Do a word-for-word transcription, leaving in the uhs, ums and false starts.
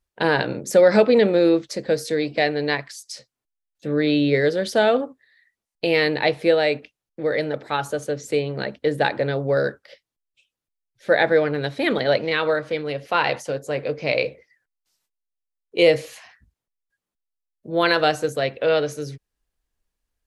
Um, so we're hoping to move to Costa Rica in the next three years or so. And I feel like we're in the process of seeing, like, is that going to work for everyone in the family? Like, now we're a family of five. So it's like, okay, if one of us is like, oh, this is